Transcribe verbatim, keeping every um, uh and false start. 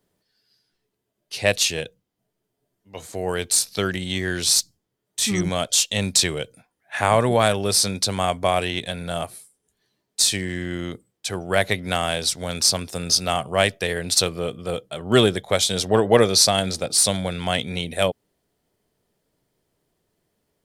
catch it before it's thirty years too mm. much into it? How do I listen to my body enough to to recognize when something's not right there? And so the the uh, really the question is, what are, what are the signs that someone might need help?